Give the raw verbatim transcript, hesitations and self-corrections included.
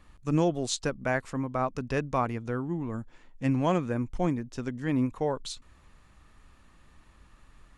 The nobles stepped back from about the dead body of their ruler, and one of them pointed to the grinning corpse.